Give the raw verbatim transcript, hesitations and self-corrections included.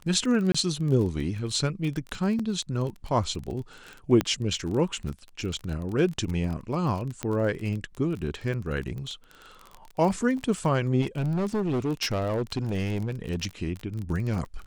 Mister and Missus Milvey have sent me the kindest note possible, which Mister Rokesmith just now read to me out loud, for I ain't good at handwritings, offering to find me another little child to name and educate and bring up.